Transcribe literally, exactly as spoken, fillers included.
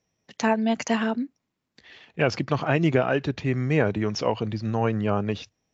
Kapitalmärkte haben? Ja, es gibt noch einige alte Themen mehr, die uns auch in diesem neuen Jahr nicht